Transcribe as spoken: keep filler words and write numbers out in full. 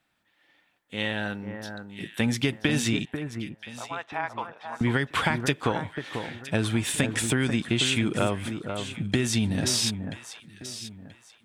And, and things get busy. Things get busy. I want to tackle this. Be very practical, very practical as we think as we through think the through issue of, of busyness. busyness.